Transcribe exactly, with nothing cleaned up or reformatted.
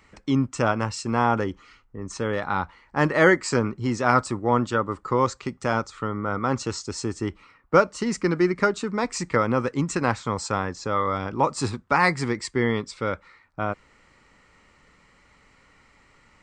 Internazionale in Serie A. And Eriksen, he's out of one job, of course, kicked out from uh, Manchester City, but he's going to be the coach of Mexico, another international side. So uh, lots of bags of experience for uh,